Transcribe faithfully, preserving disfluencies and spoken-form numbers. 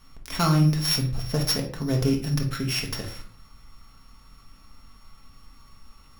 Kind, sympathetic, ready and appreciative.